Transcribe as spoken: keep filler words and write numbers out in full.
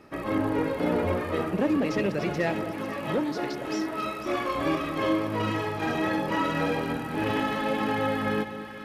Ràdio Maricel us desitja bones festes.